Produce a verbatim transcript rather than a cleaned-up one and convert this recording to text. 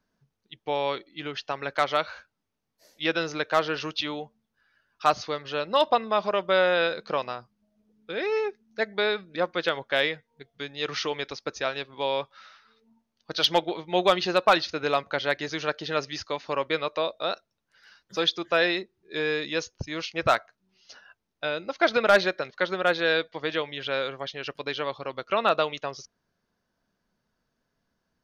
i po iluś tam lekarzach jeden z lekarzy rzucił hasłem, że no pan ma chorobę Crohna. I jakby ja powiedziałem okej, okay. Jakby nie ruszyło mnie to specjalnie, bo chociaż mogło, mogła mi się zapalić wtedy lampka, że jak jest już jakieś nazwisko w chorobie, no to e, coś tutaj y, jest już nie tak. E, no w każdym razie ten, w każdym razie powiedział mi, że właśnie, że podejrzewa chorobę Crohna, dał mi tam